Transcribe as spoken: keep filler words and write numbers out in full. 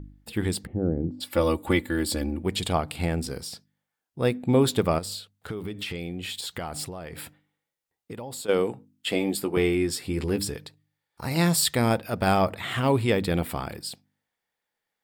through his parents, fellow Quakers in Wichita, Kansas. Like most of us, COVID changed Scott's life. It also changed the ways he lives it. I asked Scott about how he identifies.